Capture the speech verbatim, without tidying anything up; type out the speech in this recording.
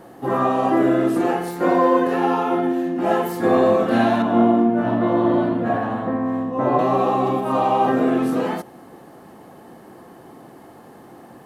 Brothers, let's go down, let's go down, come on down. Oh, fathers, let's